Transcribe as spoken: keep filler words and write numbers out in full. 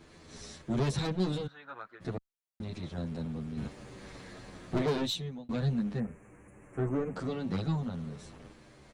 우리의 삶의 우선순위가 바뀔 때 일이 일어난다는 겁니다. 우리가 열심히 뭔가를 했는데 결국에는 그거는 내가 원하는 거였어.